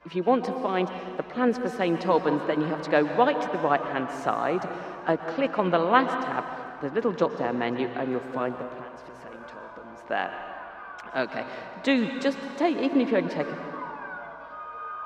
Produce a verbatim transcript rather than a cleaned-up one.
If you want to find the plans for Saint Albans, then you have to go right to the right-hand side, uh, click on the last tab, the little drop-down menu, and you'll find the plans for Saint Albans there. Okay, do just take, even if you only take a